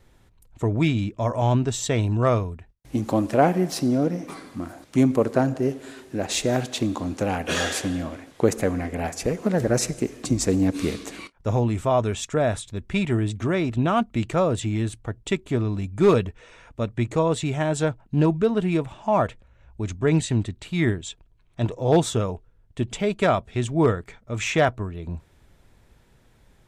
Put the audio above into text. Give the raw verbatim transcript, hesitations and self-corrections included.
for we are on the same road. Incontrare il Signore, ma più importante è lasciarci incontrare dal Signore. Questa è una grazia, è quella grazia che ci insegna Pietro. The Holy Father stressed that Peter is great not because he is particularly good, but because he has a nobility of heart which brings him to tears, and also to take up his work of shepherding.